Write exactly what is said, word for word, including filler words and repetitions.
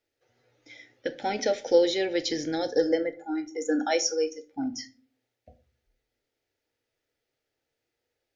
The point of closure which is not a limit point is an isolated point.